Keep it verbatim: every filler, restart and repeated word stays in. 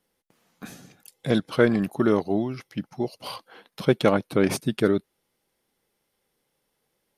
Elles prennent une couleur rouge puis pourpre très caractéristique à l'automne.